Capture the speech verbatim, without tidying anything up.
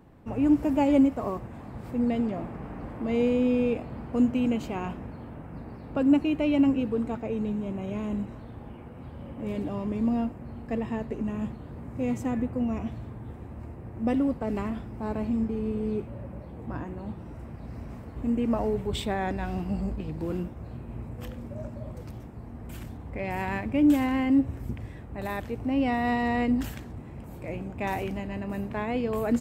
Yung kagaya nito, oh, tingnan nyo, may unti na siya. Pag nakita yan ng ibon, kakainin niya na yan. Ayan, oh, may mga kalahati na. Kaya sabi ko nga, balutan na para hindi maano, hindi maubos siya ng ibon. Kaya ganyan, malapit na yan. Kain-kain na na naman tayo.